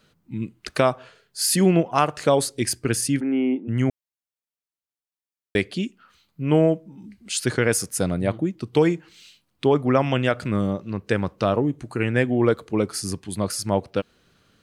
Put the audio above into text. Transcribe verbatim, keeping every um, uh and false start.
м- така силно артхаус, експресивни ню пеки, но ще се хареса цена някой. Та той, той е голям маняк на, на тема Таро и покрай него лека по лека се запознах с малко Таро.